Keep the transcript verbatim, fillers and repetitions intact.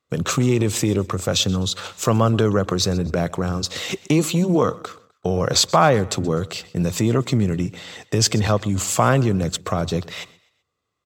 and creative theater professionals from underrepresented backgrounds. If you work or aspire to work in the theater community, this can help you find your next project